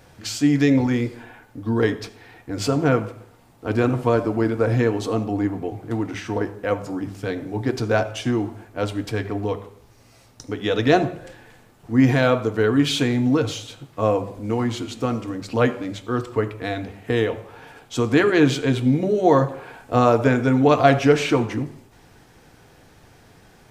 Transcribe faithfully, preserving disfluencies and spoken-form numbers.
exceedingly great. And some have identified the weight of the hail as unbelievable. It would destroy everything. We'll get to that too as we take a look. But yet again, we have the very same list of noises, thunderings, lightnings, earthquake, and hail. So there is, is more uh, than, than what I just showed you.